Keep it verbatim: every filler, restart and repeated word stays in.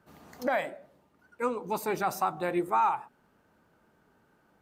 Bem, eu, você já sabe derivar?